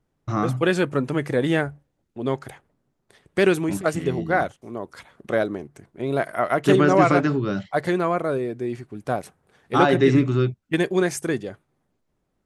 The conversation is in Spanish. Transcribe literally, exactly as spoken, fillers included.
Entonces Ajá, por eso de pronto me crearía un Okra. Pero es muy ok. fácil de jugar, un Okra, realmente. En la, a- aquí ¿Te hay una parece que es fácil barra, de jugar? aquí hay una barra de, de dificultad. El Ah, y Okra te dice tiene, incluso... tiene una estrella.